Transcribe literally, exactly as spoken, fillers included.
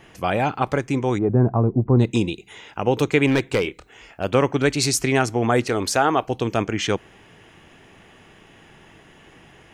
dvaja a predtým bol jeden, ale úplne iný. A bol to Kevin McCabe. Do roku dvetisíctrinásť bol majiteľom sám a potom tam prišiel